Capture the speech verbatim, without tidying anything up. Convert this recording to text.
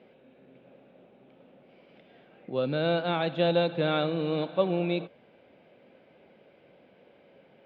وما أعجلك عن قومك